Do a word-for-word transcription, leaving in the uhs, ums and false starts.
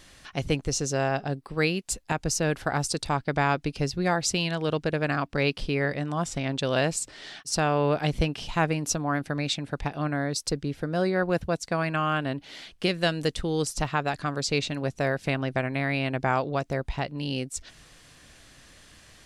I think this is a, a great episode for us to talk about because we are seeing a little bit of an outbreak here in Los Angeles. So I think having some more information for pet owners to be familiar with what's going on and give them the tools to have that conversation with their family veterinarian about what their pet needs.